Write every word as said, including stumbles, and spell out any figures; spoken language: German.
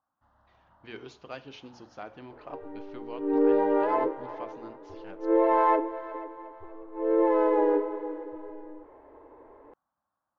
Wir österreichischen Sozialdemokraten befürworten einen modernen, umfassenden Sicherheitsbegriff.